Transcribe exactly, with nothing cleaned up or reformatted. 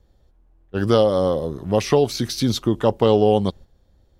Когда вошел в Сикстинскую капеллу, он